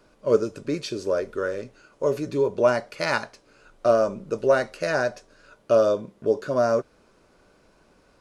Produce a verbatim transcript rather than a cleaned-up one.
or that the beach is light gray. Or if you do a black cat, um, the black cat um, will come out